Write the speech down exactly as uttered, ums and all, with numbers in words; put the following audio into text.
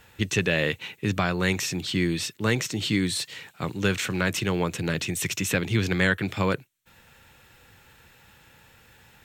today is by Langston Hughes. Langston Hughes um, lived from nineteen oh one to nineteen sixty-seven. He was an American poet.